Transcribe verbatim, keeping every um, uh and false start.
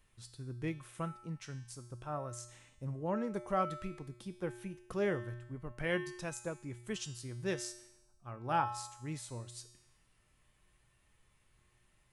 to the big front entrance of the palace, and warning the crowd of people to keep their feet clear of it, we prepared to test out the efficiency of this, our last resource.